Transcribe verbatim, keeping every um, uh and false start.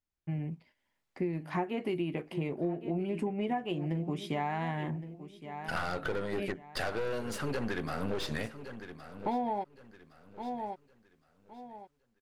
음, 그 가게들이 이렇게 오, 오밀조밀하게 있는 곳이야. 아, 그러면 이렇게 네. 작은 상점들이 많은 곳이네? 어, 어,